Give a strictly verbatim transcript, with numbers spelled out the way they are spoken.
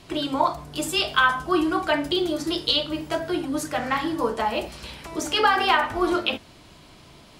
Cream हो, इसे आपको यू नो कंटिन्यूसली एक वीक तक तो यूज करना ही होता है। उसके बाद ये आपको जो